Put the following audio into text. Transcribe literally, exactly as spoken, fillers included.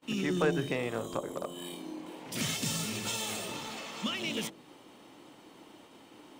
If you play this game, you know what I'm talking about. My name is